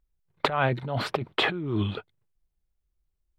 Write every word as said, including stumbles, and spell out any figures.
diagnostic tool